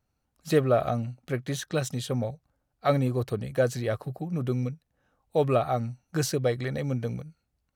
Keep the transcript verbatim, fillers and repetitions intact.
जेब्ला आं प्रेकटिस क्लासनि समाव आंनि गथ'नि गाज्रि आखुखौ नुदोंमोन, अब्ला आं गोसो बायग्लिनाय मोनदोंमोन।